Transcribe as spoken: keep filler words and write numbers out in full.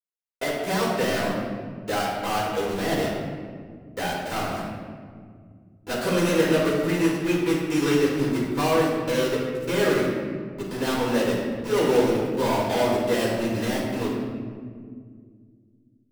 at countdown dot automatic dot com. Now coming in at number three this week is the latest new guitarist Ed Carey, with an album that is still rolling strong all the jazz league nationals.